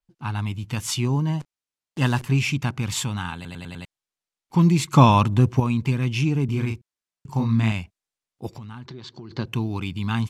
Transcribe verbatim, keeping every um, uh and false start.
alla meditazione e alla crescita personale. Con Discord puoi interagire direttamente con me o con altri ascoltatori di Mindful